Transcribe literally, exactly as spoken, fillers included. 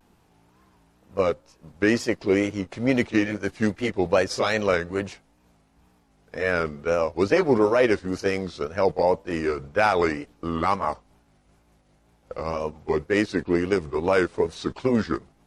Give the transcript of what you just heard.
But basically, he communicated with a few people by sign language and uh, was able to write a few things and help out the uh, Dalai Lama, uh, but basically lived a life of seclusion